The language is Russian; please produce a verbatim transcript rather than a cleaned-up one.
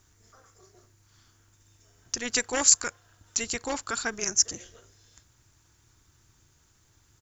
третьяковка хабенский